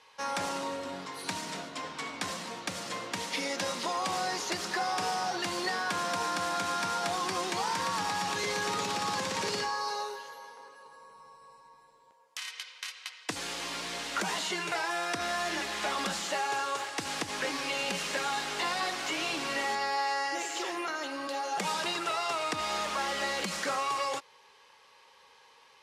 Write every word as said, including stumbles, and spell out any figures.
Hear the voices calling out. Oh, you want love. Crashing burn, I found myself beneath the emptiness. Make your mind up. Wanting more, I let it go.